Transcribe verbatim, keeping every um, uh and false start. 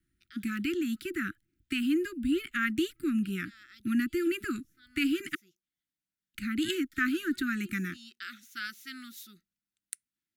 ᱜᱟᱰᱮ ᱞᱟᱹᱭ ᱠᱮᱫᱟ ᱛᱮᱦᱮᱧ ᱫᱚ ᱵᱷᱤᱲ ᱟᱹᱰᱤ ᱠᱚᱢ ᱜᱮᱭᱟ, ᱚᱱᱟᱛᱮ ᱩᱱᱤ ᱫᱚ ᱛᱮᱦᱮᱧ ᱜᱷᱟᱹᱲᱤᱡ ᱮ ᱛᱟᱦᱮᱸ ᱦᱚᱪᱚ ᱟᱞᱮ ᱠᱟᱱᱟ᱾